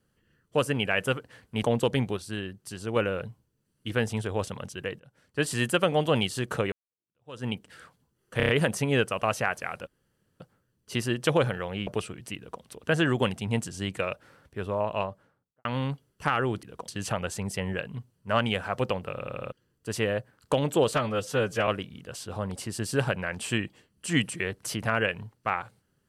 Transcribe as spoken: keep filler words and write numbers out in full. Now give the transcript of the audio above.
或是你来这你工作并不是只是为了一份薪水或什么之类的，就其实这份工作你是可有，或者是你可以很轻易的找到下家的，其实就会很容易不属于自己的工作。但是如果你今天只是一个比如说呃刚踏入你的职场的新鲜人，然后你也还不懂得这些工作上的社交礼仪的时候，你其实是很难去拒绝其他人把